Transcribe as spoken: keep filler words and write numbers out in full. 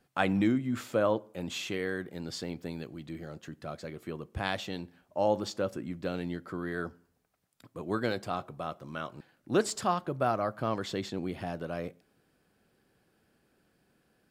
I knew you felt and shared in the same thing that we do here on Truth Talks. I could feel the passion, all the stuff that you've done in your career. But we're going to talk about the mountain. Let's talk about our conversation that we had that I